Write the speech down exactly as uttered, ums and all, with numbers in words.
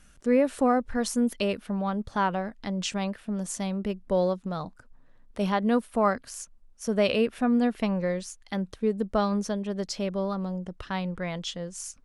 Three or four persons ate from one platter and drank from the same big bowl of milk. They had no forks, so they ate from their fingers and threw the bones under the table among the pine branches.